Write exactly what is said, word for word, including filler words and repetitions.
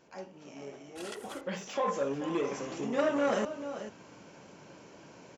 I guess. Restaurants are really expensive. No, no, no, no.